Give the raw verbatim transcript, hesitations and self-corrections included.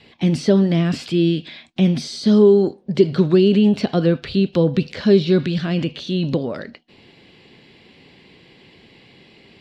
and so nasty and so degrading to other people because you're behind a keyboard.